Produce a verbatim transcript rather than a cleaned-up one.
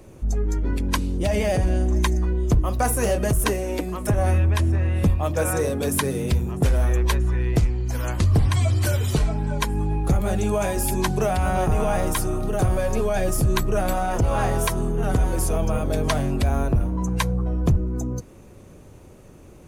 Yeah, yeah. I'm passing a blessing. I'm passing a blessing. Come anyway, Subra. Come anyway, Subra. Come anyway, Subra.